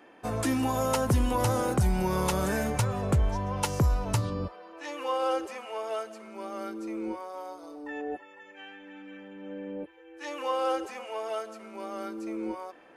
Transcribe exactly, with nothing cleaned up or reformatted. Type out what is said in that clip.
Dis-moi, dis-moi, dis-moi, hey. Dis-moi, dis-moi, dis-moi, dis-moi. Dis-moi, dis-moi, dis-moi, dis-moi.